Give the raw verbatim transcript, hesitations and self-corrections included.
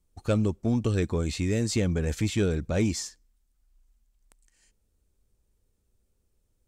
buscando puntos de coincidencia en beneficio del país.